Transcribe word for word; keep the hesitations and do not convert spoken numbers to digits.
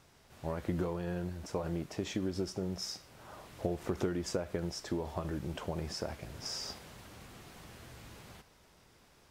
Or I could go in until I meet tissue resistance, hold for thirty seconds to one hundred twenty seconds.